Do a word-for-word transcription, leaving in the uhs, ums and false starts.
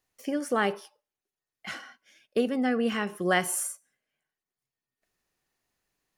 It feels like even though we have less